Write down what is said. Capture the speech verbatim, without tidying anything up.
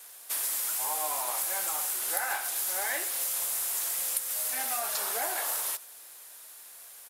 Oh, how nice is that, eh? How nice is that?